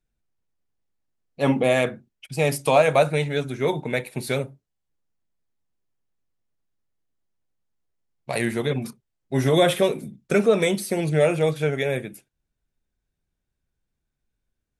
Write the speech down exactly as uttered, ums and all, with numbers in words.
É, é, tipo assim, a história é basicamente mesmo do jogo, como é que funciona? Aí o jogo é. mu- O jogo eu acho que é um- tranquilamente sim, um dos melhores jogos que eu já joguei na minha vida.